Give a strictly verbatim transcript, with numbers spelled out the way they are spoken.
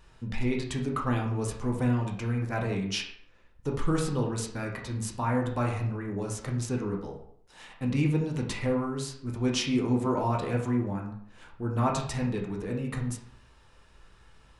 paid to the crown was profound during that age. The personal respect inspired by Henry was considerable, and even the terrors with which he overawed everyone were not attended with any cons-